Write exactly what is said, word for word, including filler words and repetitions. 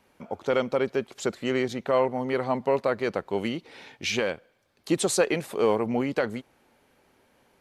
o kterém tady teď před chvílí říkal Mohomír Hampl, tak je takový, že ti, co se informují, tak ví,